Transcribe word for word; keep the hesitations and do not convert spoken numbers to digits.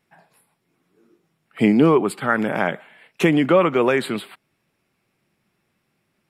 He knew it was time to act. Can you go to Galatians